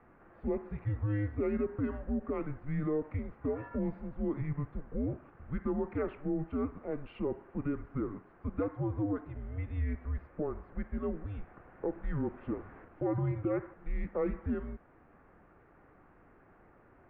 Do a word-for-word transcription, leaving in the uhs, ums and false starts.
Swastika Graves, I the Pembroke and Villa, Kingston persons were able to go with our cash vouchers and shop for themselves. So that was our immediate response within a week of the eruption. Following that, the items